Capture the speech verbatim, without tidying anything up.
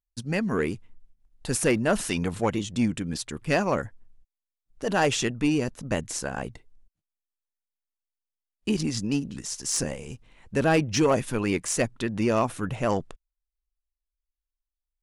memory, to say nothing of what is due to Mister Keller, that I should be at the bedside. It is needless to say that I joyfully accepted the offered help